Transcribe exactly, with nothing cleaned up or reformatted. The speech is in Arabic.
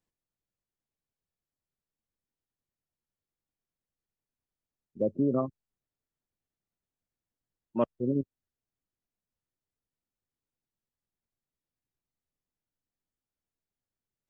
ده اكيد اه. مارتينيز.